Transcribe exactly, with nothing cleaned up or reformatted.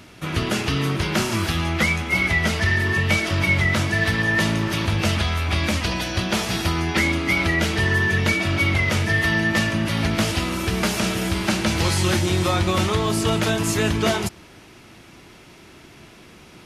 V posledním vagonu oslepen světlem